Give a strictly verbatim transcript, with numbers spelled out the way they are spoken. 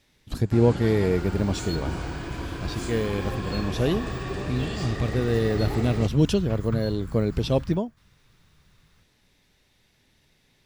Objetivo que, que tenemos que llevar. Así que lo centraremos ahí. Y aparte de, de afinarnos mucho, llegar con el, con el peso óptimo.